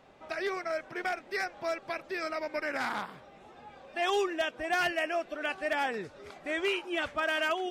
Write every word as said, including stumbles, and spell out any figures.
treinta y uno del primer tiempo del partido de La Bombonera. De un lateral al otro lateral. De Viña para Araújo.